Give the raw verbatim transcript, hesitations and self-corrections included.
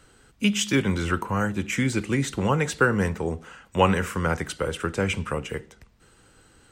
Each student is required to choose at least one experimental, one informatics-based rotation project.